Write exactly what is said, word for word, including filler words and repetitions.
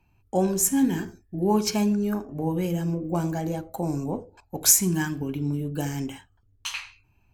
Omusana gwokya nnyo bw'obeera mu ggwanga lya Congo okusinga ng'oli mu Uganda.